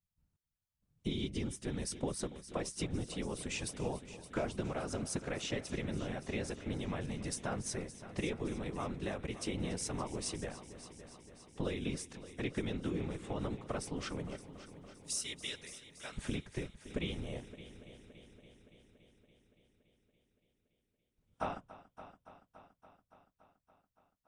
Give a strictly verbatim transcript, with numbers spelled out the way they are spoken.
И единственный способ постигнуть его существо — каждым разом сокращать временной отрезок минимальной дистанции, требуемой вам для обретения самого себя. Плейлист, рекомендуемый фоном к прослушиванию. Все беды, конфликты, прения. А.